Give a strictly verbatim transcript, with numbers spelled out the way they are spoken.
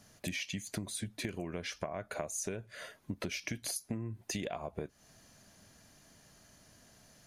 Die Stiftung Südtiroler Sparkasse unterstützten die Arbeit.